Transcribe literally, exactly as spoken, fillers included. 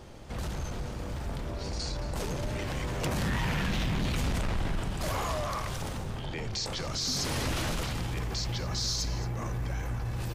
Let's just see. Let's just see about that.